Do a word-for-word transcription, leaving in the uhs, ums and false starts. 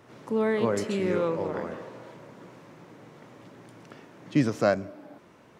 Glory, Glory to you, O Lord. Lord. Jesus said,